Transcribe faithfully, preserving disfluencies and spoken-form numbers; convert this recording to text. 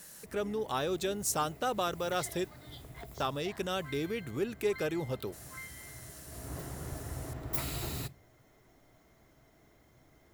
કાર્યક્રમનું આયોજન Santa Barbara સ્થિત સામયિકના ડેવિડ વિલ્કે કર્યું હતું.